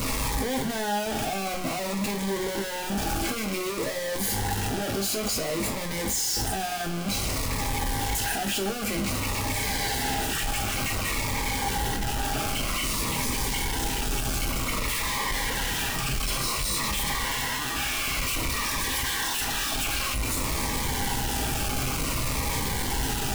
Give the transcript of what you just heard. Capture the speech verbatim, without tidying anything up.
Right now, um, I will give you a little preview of what this looks like when it's um, actually working.